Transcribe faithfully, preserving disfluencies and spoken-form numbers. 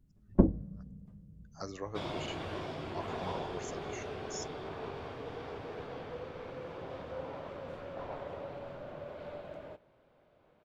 از راه کشی آخرین فرصت شماست.